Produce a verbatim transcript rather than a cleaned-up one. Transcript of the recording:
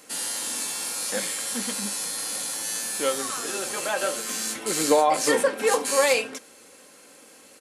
Yep. It doesn't feel bad, does it? This is awesome. It doesn't feel great.